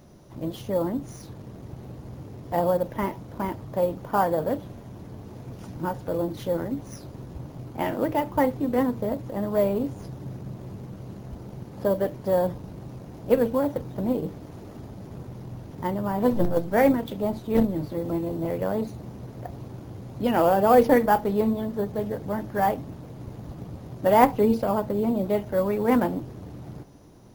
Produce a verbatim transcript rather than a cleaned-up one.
insurance, uh, where the plant, plant paid part of it, hospital insurance, and we got quite a few benefits and a raise, so that uh, it was worth it to me. I know my husband was very much against unions when we went in there. He'd always, you know, I'd always heard about the unions, that they weren't right. But after he saw what the union did for we women,